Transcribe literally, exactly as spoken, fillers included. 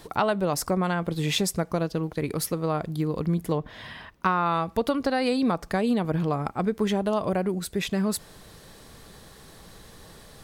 ale byla zklamaná, protože šest nakladatelů, který oslovila, dílo odmítlo. A potom teda její matka jí navrhla, aby požádala o radu úspěšného